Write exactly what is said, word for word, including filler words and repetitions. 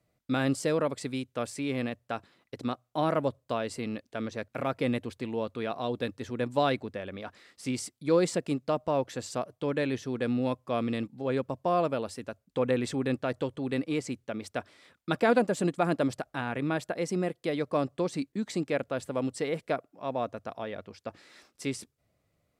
Mä en seuraavaksi viittaa siihen, että, että mä arvottaisin tämmöisiä rakennetusti luotuja autenttisuuden vaikutelmia. Siis joissakin tapauksessa todellisuuden muokkaaminen voi jopa palvella sitä todellisuuden tai totuuden esittämistä. Mä käytän tässä nyt vähän tämmöistä äärimmäistä esimerkkiä, joka on tosi yksinkertaistava, mutta se ehkä avaa tätä ajatusta. Siis